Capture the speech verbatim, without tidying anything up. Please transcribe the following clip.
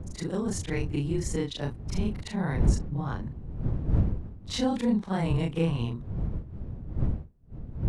To illustrate the usage of take turns, one. Children playing a game.